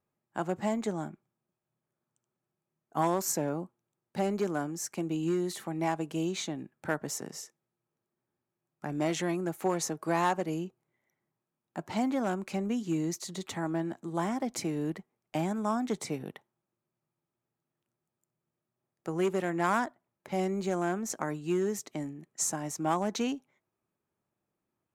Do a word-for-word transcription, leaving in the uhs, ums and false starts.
of a pendulum. Also, pendulums can be used for navigation purposes. By measuring the force of gravity, a pendulum can be used to determine latitude and longitude. Believe it or not, pendulums are used in seismology,